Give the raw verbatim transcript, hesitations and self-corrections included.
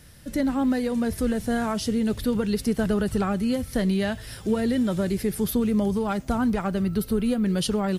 عامة يوم الثلاثاء عشرين أكتوبر لافتتاح دورة العادية الثانية وللنظر في الفصول موضوع الطعن بعدم الدستورية من مشروع